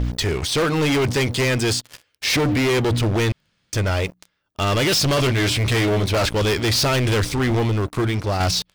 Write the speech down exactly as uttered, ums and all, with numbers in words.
too. Certainly you would think Kansas should be able to win tonight. Um, I guess some other news from K U women's basketball. They, they signed their three-woman recruiting class